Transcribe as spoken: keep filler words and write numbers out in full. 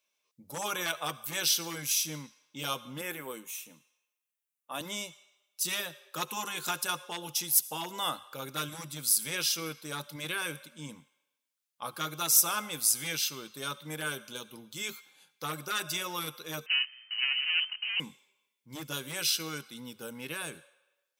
горе обвешивающим и обмеривающим. Они те, которые хотят получить сполна, когда люди взвешивают и отмеряют им. А когда сами взвешивают и отмеряют для других, тогда делают это, не довешивают и не домеряют.